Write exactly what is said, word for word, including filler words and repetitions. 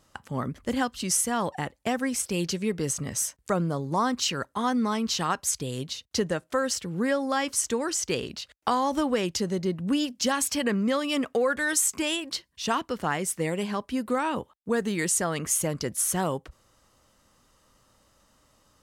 platform that helps you sell at every stage of your business. From the launch your online shop stage to the first real-life store stage, all the way to the did we just hit a million orders stage? Shopify's there to help you grow. Whether you're selling scented soap